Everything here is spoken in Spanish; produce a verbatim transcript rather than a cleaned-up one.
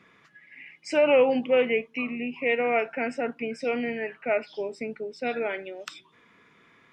Solo un proyectil ligero alcanza al pinzón en el casco, sin causar daños.